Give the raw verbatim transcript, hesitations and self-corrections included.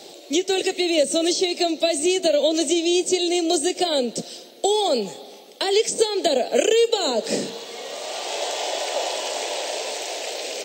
Не только певец, он еще и композитор, он удивительный музыкант. Он Александр Рыбак.